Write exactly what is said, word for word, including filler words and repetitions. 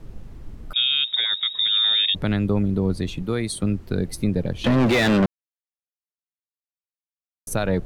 Până în două mii douăzeci și doi sunt extinderea Schengen, starea